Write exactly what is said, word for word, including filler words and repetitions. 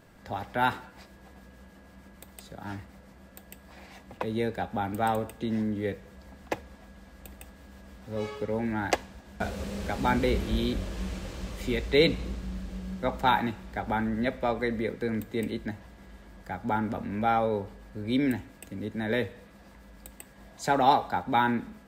thoát ra. Bây giờ các bạn vào trình duyệt Google Chrome này, các bạn để ý phía trên góc phải này, các bạn nhấp vào cái biểu tượng tiền x này, các bạn bấm vào ghim này, tiền x này lên. Sau đó các bạn